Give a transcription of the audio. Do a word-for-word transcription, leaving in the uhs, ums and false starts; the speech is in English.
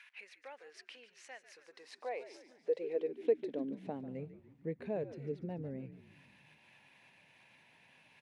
His brother's keen sense of the disgrace that he had inflicted on the family recurred to his memory.